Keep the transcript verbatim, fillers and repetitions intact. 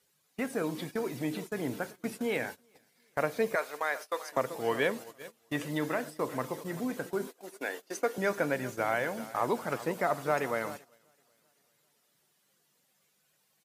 Специи лучше всего измельчить самим, так вкуснее. Хорошенько отжимая сок с моркови. Если не убрать сок, морковь не будет такой вкусной. Чеснок мелко нарезаем, а лук хорошенько обжариваем.